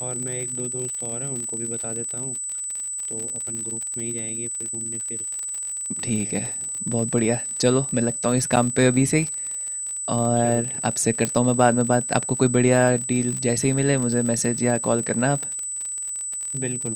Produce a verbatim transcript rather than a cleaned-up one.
और मैं एक दो दोस्त और हैं उनको भी बता देता हूँ, तो अपन ग्रुप में ही जाएंगे फिर घूमने। फिर ठीक है, बहुत बढ़िया। चलो मैं लगता हूँ इस काम पे अभी से ही, और चलो आपसे करता हूँ मैं बाद में बात। आपको कोई बढ़िया डील जैसे ही मिले मुझे मैसेज या कॉल करना आप। बिल्कुल